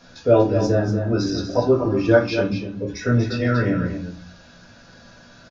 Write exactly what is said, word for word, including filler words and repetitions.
Spelled then was his public rejection of Trinitarianism.